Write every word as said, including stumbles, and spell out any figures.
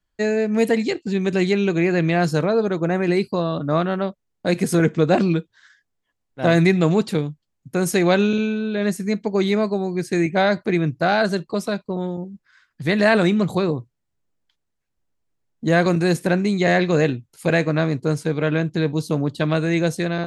eh, Metal Gear, pues si Metal Gear lo quería terminar hace rato, pero Konami le dijo, no, no, no, hay que sobreexplotarlo, está Claro. vendiendo mucho. Entonces igual en ese tiempo Kojima como que se dedicaba a experimentar, a hacer cosas como... Al final le da lo mismo el juego. Ya con Death Stranding ya es algo de él, fuera de Konami, entonces probablemente le puso mucha más dedicación a,